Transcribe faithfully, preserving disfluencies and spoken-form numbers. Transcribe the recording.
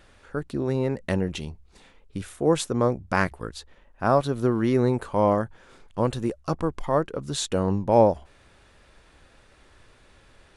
Herculean energy. He forced the monk backwards, out of the reeling car, onto the upper part of the stone ball.